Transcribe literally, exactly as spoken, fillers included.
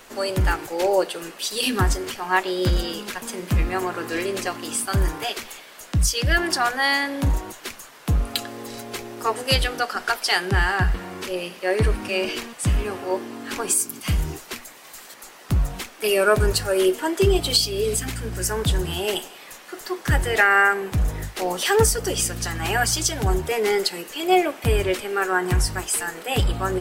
보인다고 좀 비에 맞은 병아리 같은 별명으로 놀린 적이 있었는데 지금 저는 거북이에 좀 더 가깝지 않나, 네, 여유롭게 살려고 하고 있습니다. 네, 여러분, 저희 펀딩해주신 상품 구성 중에 포토카드랑 어, 향수도 있었잖아요. 시즌 일 때는 저희 페넬로페를 테마로 한 향수가 있었는데 이번에